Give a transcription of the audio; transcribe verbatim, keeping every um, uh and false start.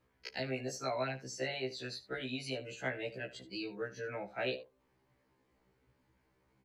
I mean, this is all I have to say. It's just pretty easy. I'm just trying to make it up to the original height.